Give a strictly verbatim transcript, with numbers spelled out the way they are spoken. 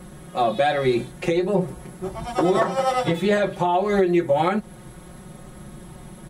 uh, battery cable, or if you have power in your barn,